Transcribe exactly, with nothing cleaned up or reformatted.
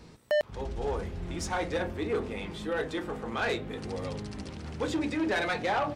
Oh boy, these high-def video games sure are different from my eight bit world. What should we do, Dynamite Gal?